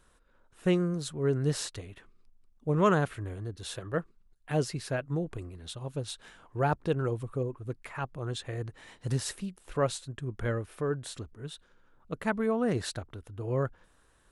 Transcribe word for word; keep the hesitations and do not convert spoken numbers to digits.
Things were in this state when one afternoon in December, as he sat moping in his office, wrapped in an overcoat with a cap on his head and his feet thrust into a pair of furred slippers, a cabriolet stopped at the door,